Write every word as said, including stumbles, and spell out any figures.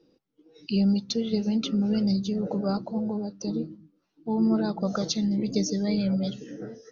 Iyo miturire benshi mu benegihugu ba Congo batari abo muri ako gace ntibigeze bayemera